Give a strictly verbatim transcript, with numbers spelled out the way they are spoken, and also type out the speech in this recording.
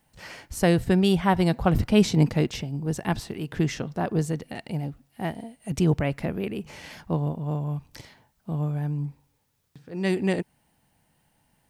So for me, having a qualification in coaching was absolutely crucial. That was a, a you know a, a deal breaker, really, or or or um no no.